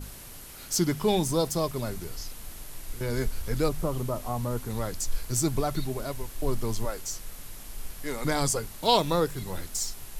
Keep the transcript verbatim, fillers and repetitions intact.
See, the coons love talking like this. Yeah, they, they love talking about our American rights, as if black people were ever afforded those rights. You know, now it's like, oh, American rights.